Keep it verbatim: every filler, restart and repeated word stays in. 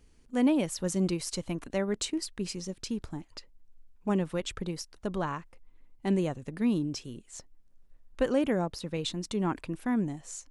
Linnaeus was induced to think that there were two species of tea plant, one of which produced the black and the other the green teas. But later observations do not confirm this,